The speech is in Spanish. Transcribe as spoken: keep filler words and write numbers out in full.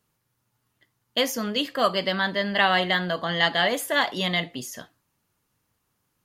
Es un disco que te mantendrá bailando con la cabeza y en el piso.